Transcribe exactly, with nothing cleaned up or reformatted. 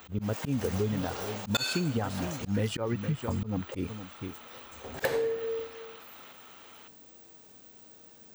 ꯒꯤ ꯃꯇꯦꯡꯒ ꯂꯣꯏꯅꯅ ꯃꯁꯤꯡ ꯌꯥꯝꯅ ꯃꯦꯖꯣꯔꯤꯇꯤ ꯐꯪꯕ ꯉꯝꯈꯤ꯫